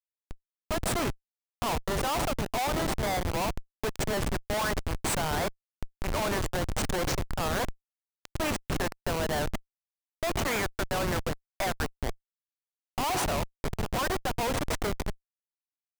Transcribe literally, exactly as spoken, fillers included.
Let's see. Oh, there's also the owner's manual, which has the warranty inside, the owner's registration card. Please be sure to fill it out. Make sure you're familiar with everything. Also, if you wanted the hosting system